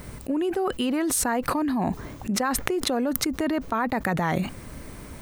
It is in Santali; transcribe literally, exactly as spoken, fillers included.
ᱩᱱᱤ ᱫᱚ ᱤᱨᱟᱹᱞ ᱥᱟᱭ ᱠᱷᱚᱱ ᱦᱚᱸ ᱡᱟᱹᱥᱛᱤ ᱪᱚᱞᱚᱛ ᱪᱤᱛᱟᱹᱨ ᱨᱮ ᱯᱟᱴ ᱟᱠᱟᱫᱟᱭ ᱾